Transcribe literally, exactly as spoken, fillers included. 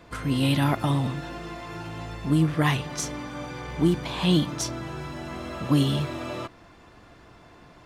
create our own. We write, we paint, we